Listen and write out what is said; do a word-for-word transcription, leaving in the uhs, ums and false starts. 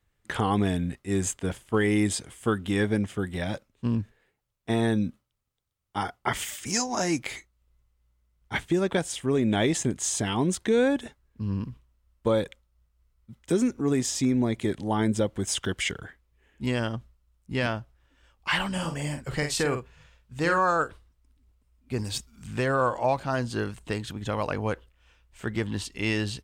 common is the phrase forgive and forget. Mm. And I I feel like I feel like that's really nice and it sounds good, mm. but doesn't really seem like it lines up with scripture. Yeah. Yeah. I don't know, man. Okay. So there are, goodness, there are all kinds of things we can talk about, like what forgiveness is